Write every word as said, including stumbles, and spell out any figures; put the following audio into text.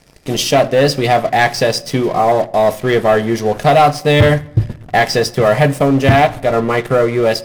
You can shut this. We have access to all, all three of our usual cutouts there. Access to our headphone jack. Got our micro U S